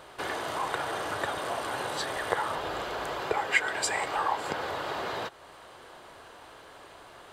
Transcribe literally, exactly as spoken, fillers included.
Dark shirt, his handler off.